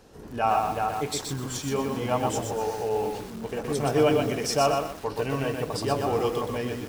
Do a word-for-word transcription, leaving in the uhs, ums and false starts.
la, la exclusión, digamos, o, o, o que las personas deban ingresar por tener una discapacidad por otros medios